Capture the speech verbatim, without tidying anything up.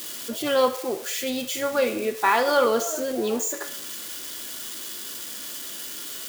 俱乐部是一支位于白俄罗斯明斯克